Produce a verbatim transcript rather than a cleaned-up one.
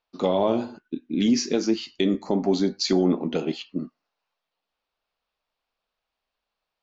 Gall ließ er sich in Komposition unterrichten.